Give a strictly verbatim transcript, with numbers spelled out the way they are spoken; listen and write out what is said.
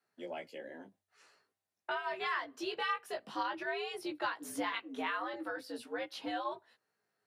You like here, Aaron? Uh, yeah, D-backs at Padres. You've got Zach Gallen versus Rich Hill.